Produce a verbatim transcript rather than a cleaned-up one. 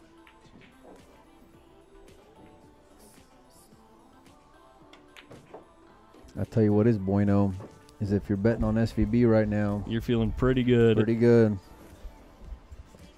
I tell you what is bueno is if you're betting on S V B right now. You're feeling pretty good. Pretty good.